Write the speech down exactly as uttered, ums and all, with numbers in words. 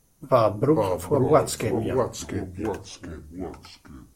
Wa't brûkt foar boadskippen.